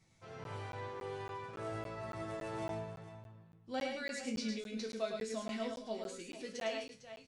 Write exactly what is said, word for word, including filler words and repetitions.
Labor is continuing to focus on health policy for days.